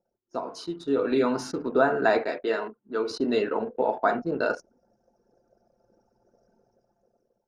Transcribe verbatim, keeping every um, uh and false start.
早期只有利用伺服端来改变游戏内容或环境的